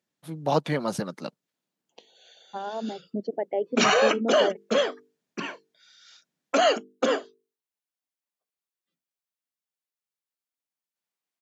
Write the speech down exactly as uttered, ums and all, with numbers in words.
बहुत फेमस है मतलब। हाँ, मैं मुझे पता है कि मसूरी में कर